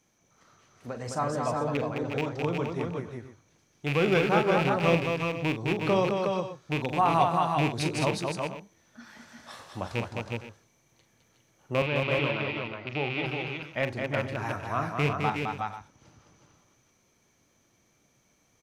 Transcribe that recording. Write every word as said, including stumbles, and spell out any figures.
Vậy tại sao lại sao việc hôi thối buồn thiểu? Nhưng với người khác là mùi thơm, mùi của hữu cơ, mùi của khoa học, mùi của sự sống. Mà thôi, thôi, thôi. Nói với em ấy này, vô nghĩa. Em thì em là hàng hóa, tiền bạc.